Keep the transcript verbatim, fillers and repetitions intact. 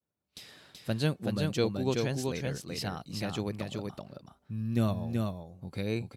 反正我们就 Google Translate 一下，应该就会应该就会懂了嘛。No no，OK，